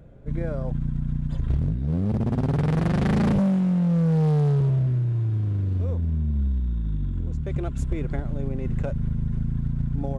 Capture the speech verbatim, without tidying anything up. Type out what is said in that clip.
we go. Ooh. It was picking up speed. Apparently we need to cut more.